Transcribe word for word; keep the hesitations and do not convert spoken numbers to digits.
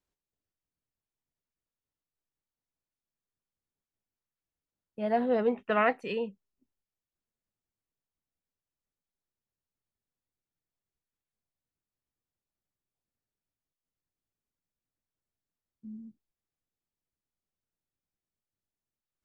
يا لهوي يا بنتي، طب عملتي ايه؟ مم.